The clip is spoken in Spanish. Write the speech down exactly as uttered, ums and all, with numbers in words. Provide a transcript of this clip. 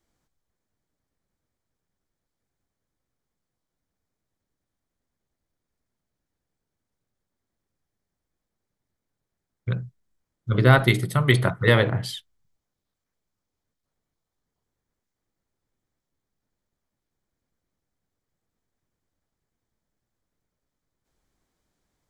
Navidad, te echa un vistazo, ya verás.